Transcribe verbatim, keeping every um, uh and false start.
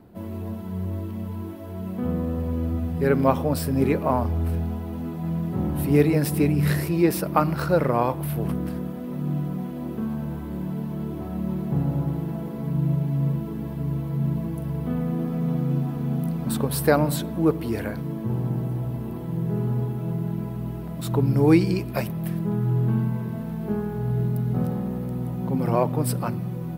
Here, mag ons in hierdie aand weer eens deur U Gees aangeraak word. Ons kom stel ons oop, Here. Ons kom nooi U uit. Kom raak ons aan.